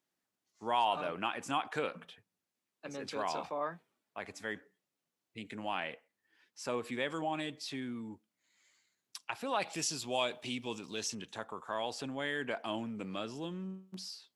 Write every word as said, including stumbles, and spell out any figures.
Raw um, though, not it's not cooked. I'm it's, into it's raw. It so far. Like it's very pink and white. So if you've ever wanted to, I feel like this is what people that listen to Tucker Carlson wear to own the Muslims.